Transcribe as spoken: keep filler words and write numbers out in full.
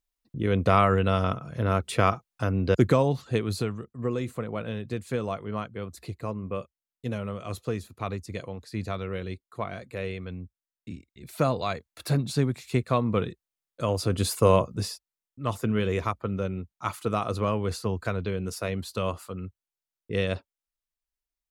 you and Dara in our in our chat, and uh, the goal, it was a r- relief when it went, and it did feel like we might be able to kick on. But you know, and I was pleased for Paddy to get one because he'd had a really quiet game, and it felt like potentially we could kick on. But it also just thought this nothing really happened. Then after that as well, we're still kind of doing the same stuff, and yeah.